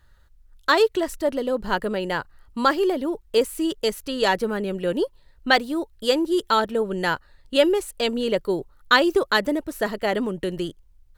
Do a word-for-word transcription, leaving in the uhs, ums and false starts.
I క్లస్టర్లలో భాగమైన మహిళలు SC ST యాజమాన్యంలోని మరియు ఎన్ఈఆర్ లో ఉన్న ఎంఎస్ఎంఈలకు ఐదు అదనపు సహకారం ఉంటుంది.